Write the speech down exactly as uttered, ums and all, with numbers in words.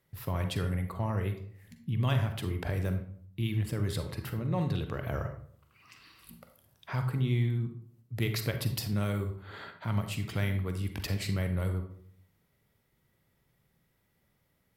during an inquiry, you might have to repay them even if they resulted from a non-deliberate error. How can you be expected to know how much you claimed, whether you potentially made an over